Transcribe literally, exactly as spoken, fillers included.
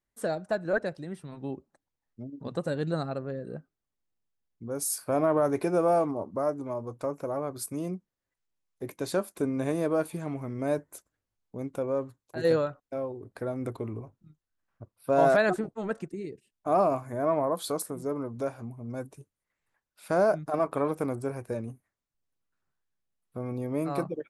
بتاع دلوقتي هتلاقيه مش موجود. مم. موضوع تغيير لون العربية ده. بس فانا بعد كده بقى م- بعد ما بطلت العبها بسنين، اكتشفت ان هي بقى فيها مهمات، وانت بقى بت- ايوه، بتعملها والكلام ده كله. ف هو فعلا في مهمات كتير. اه يعني انا ما اعرفش اصلا ازاي بنبداها المهمات دي، مم. فانا قررت انزلها تاني. فمن يومين كده اه